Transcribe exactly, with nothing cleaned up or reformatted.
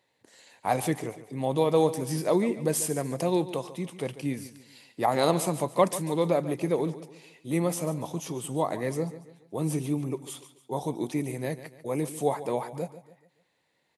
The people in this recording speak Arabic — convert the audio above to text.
على فكرة الموضوع دوت لذيذ قوي بس لما تاخده بتخطيط وتركيز. يعني انا مثلا فكرت في الموضوع ده قبل كده، قلت ليه مثلا ما اخدش اسبوع اجازة وانزل يوم الاقصر واخد اوتيل هناك والف واحدة واحدة